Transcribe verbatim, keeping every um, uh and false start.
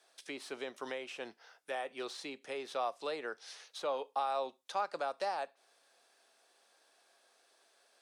piece of information that you'll see pays off later. So I'll talk about that